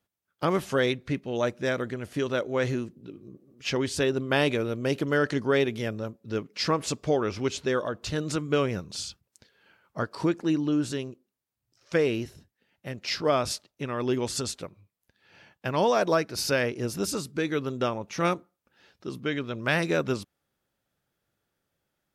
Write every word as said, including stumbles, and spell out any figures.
I'm afraid people like that are going to feel that way who, shall we say, the MAGA, the Make America Great Again, the, the Trump supporters, which there are tens of millions, are quickly losing faith and trust in our legal system. And all I'd like to say is this is bigger than Donald Trump. This is bigger than MAGA. This is